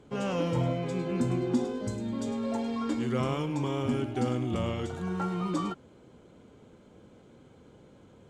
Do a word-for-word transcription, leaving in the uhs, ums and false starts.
Irama dan lagu